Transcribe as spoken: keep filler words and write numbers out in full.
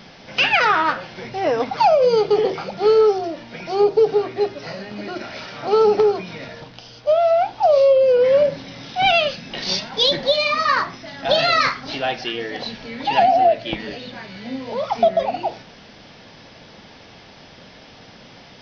She likes ears. She likes to lick ears.